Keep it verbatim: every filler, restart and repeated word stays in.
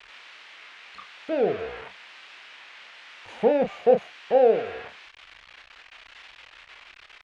four. Ho, ho, ho.